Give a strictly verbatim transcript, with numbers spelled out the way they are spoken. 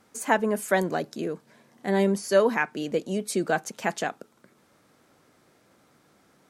It's having a friend like you, and I am so happy that you two got to catch up.